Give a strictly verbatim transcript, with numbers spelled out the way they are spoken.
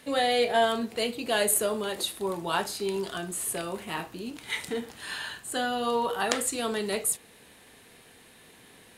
Anyway, um, thank you guys so much for watching. I'm so happy. So I will see you on my next